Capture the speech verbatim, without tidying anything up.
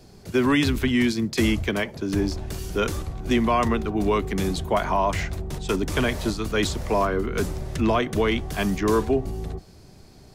The reason for using T E connectors is that the environment that we're working in is quite harsh. So the connectors that they supply are lightweight and durable.